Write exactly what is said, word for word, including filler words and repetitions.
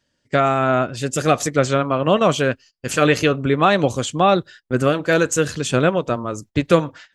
שצריך להפסיק לשלם ארנונה, או שאפשר לחיות בלי מים או חשמל, ודברים כאלה צריך לשלם אותם, אז פתאום